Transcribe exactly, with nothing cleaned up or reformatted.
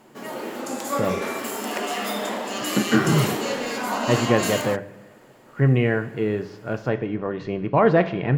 So, as you guys get there, Grimnir is a site that you've already seen. The bar is actually empty.